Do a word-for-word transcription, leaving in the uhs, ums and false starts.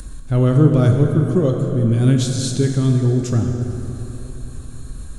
However, by hook or crook, we managed to stick on the old tramp.